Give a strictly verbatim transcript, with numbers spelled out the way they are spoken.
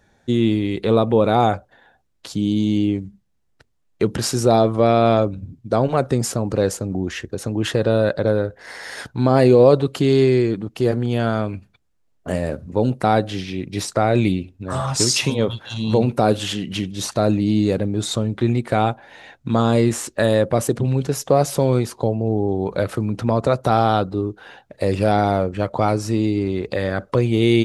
e elaborar que eu precisava dar uma atenção para essa angústia, que essa angústia era, era maior do que, do que a minha é, vontade de, de estar ali, né? Ah, Eu tinha sim. vontade de, de, de estar ali, era meu sonho clinicar, mas é, passei por muitas situações, como é, fui muito maltratado, é, já, já quase é, apanhei